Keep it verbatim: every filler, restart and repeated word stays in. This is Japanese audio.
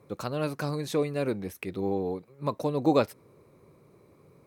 必ず花粉症になるんですけど、まあ、このごがつ